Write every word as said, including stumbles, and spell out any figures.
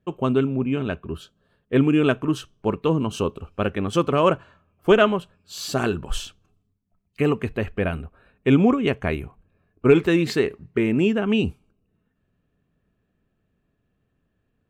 cuando Él murió en la cruz. Él murió en la cruz por todos nosotros, para que nosotros ahora fuéramos salvos. ¿Qué es lo que está esperando? El muro ya cayó, pero Él te dice, venid a mí.